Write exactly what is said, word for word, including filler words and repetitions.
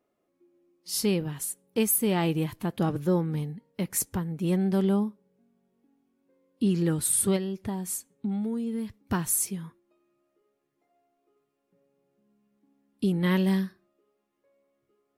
Llevas ese aire hasta tu abdomen expandiéndolo y lo sueltas muy despacio. Inhala